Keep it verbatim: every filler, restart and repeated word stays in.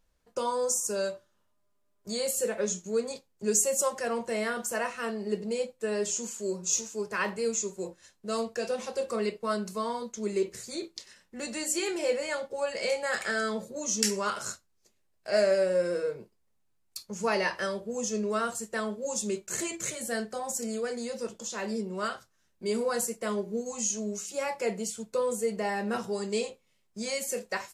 طونس ياسر عجبوني. لو سبعمية وواحد وأربعين بصراحة البنات شوفوه شوفوه تعديو شوفوه. دونك تنحط لكم لي بوان دو فونت و لي بري. لو دوزيام هذايا نقول انا ان روج نوار. فوالا ان روج نوار. سي ان روج مي تري تري انتونس اللي يولي يضرقش عليه نوار، مي هو سي ان روج وفيه هكا دي سوتون زادا ماروني ياسر تحفة.